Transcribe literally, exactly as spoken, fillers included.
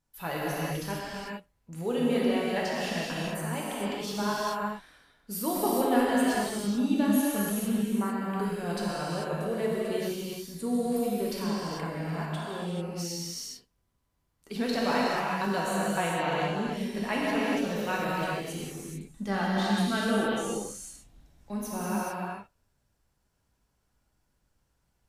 Fall gesucht hat, wurde mir der relativ schnell angezeigt und ich war so verwundert, dass ich noch nie was von diesem Mann gehört habe, obwohl er wirklich so viele Taten begangen hat. Und ich möchte aber einfach anders einleiten, denn eigentlich habe ich eine Frage an dich. Dann schieß mal los. Und zwar,